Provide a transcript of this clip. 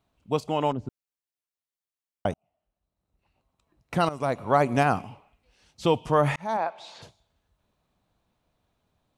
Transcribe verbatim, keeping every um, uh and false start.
what's going on in society, kind of like right now. So perhaps